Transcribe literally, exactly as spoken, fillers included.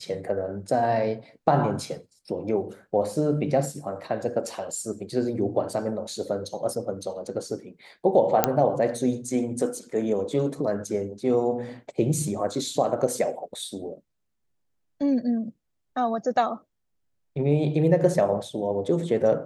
前，可能在半年前左右，我是比较喜欢看这个长视频，就是油管上面那种十分钟、二十分钟的这个视频。不过我发现到我在最近这几个月，我就突然间就挺喜欢去刷那个小红书了。嗯嗯，啊，我知道。因为因为那个小红书哦，我就觉得